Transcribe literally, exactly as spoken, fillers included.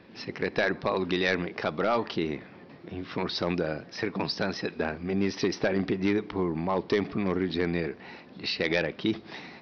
Secretário Paulo Guilherme Cabral, que em função da circunstância da ministra estar impedida por mau tempo no Rio de Janeiro de chegar aqui,